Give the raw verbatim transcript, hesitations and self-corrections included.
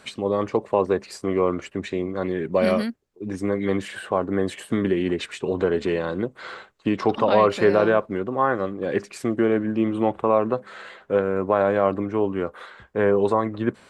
O dönem çok fazla etkisini görmüştüm şeyin. Hani Hı bayağı hı. dizinde menisküs vardı. Menisküsüm bile iyileşmişti o derece yani. Ki çok da ağır Harika şeyler ya. yapmıyordum. Aynen ya, etkisini görebildiğimiz noktalarda e, bayağı yardımcı oluyor. E, o zaman gidip